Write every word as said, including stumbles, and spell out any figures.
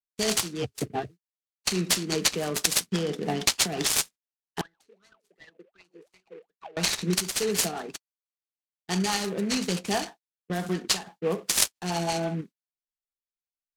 thirty years ago, two teenage girls disappeared without a trace. And two months ago, the previous parish committed suicide. And now a new vicar, Reverend Jack Brooks, um,